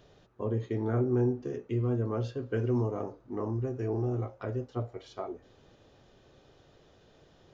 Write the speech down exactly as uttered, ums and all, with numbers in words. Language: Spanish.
Originalmente iba a llamarse Pedro Morán, nombre de una de las calles transversales.